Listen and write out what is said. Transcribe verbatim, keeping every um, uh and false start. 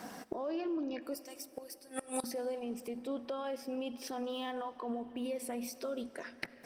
Hoy el muñeco está expuesto en un museo del Instituto Smithsoniano como pieza histórica.